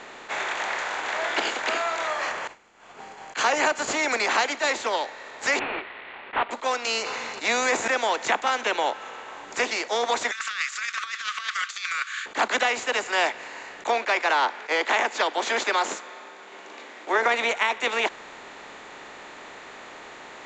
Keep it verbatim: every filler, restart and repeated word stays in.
開発チームに入りたい人、ぜひカプコンに ユーエス でもジャパンでもぜひ応募してください。ストリートファイターファイブのチーム拡大してですね、今回から、えー、開発者を募集してます。We're going to be actively